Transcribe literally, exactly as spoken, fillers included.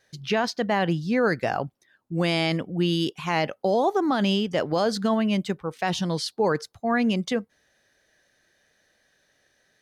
just about a year ago when we had all the money that was going into professional sports pouring into